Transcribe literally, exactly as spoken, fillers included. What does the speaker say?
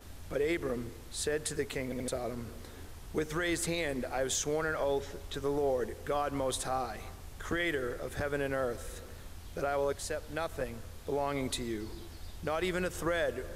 But Abram said to the king of Sodom, with raised hand I have sworn an oath to the Lord, God Most High, creator of heaven and earth, that I will accept nothing belonging to you, not even a thread